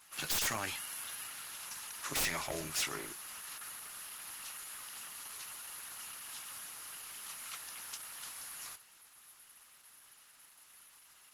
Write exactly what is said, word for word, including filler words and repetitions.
Let's try pushing a hole through.